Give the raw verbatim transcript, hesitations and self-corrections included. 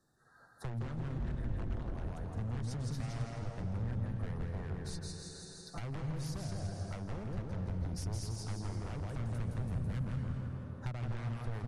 For young women alike, the nursing child with the men and gray hairs, I would have said, I will cut them to pieces, I will write them from the memory, had I not for